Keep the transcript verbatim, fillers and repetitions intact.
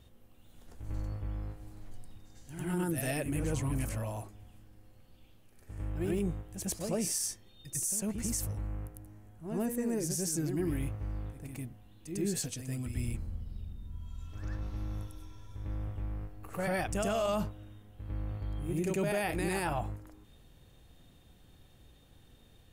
Never mind that. Maybe I was wrong after all. I mean, this place, it's so peaceful. The only thing that exists in his memory that could do such a thing would be... Crap, duh! You need to go back now!